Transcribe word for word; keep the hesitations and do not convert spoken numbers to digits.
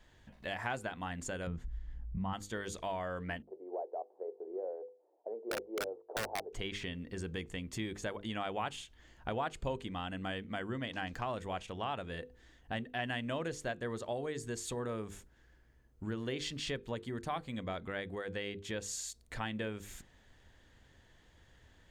that has that mindset of monsters are meant to be wiped off the face of the earth. I think the idea of cohabitation is a big thing too, because I, you know, I watch I watch Pokemon, and my, my roommate and I in college watched a lot of it, and and I noticed that there was always this sort of relationship, like you were talking about, Greg, where they just kind of